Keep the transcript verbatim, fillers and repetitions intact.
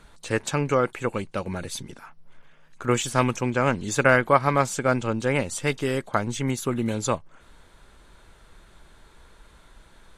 재창조할 필요가 있다고 말했습니다. 그로시 사무총장은 이스라엘과 하마스 간 전쟁에 세계의 관심이 쏠리면서